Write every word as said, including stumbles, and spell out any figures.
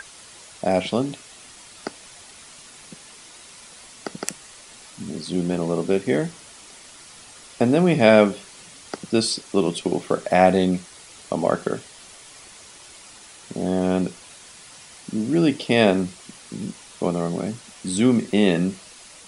Ashland. Zoom in a little bit here. And then we have this little tool for adding a marker. And you really can, going the wrong way, zoom in